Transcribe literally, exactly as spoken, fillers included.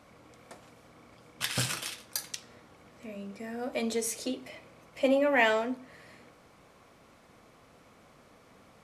There you go, and just keep pinning around.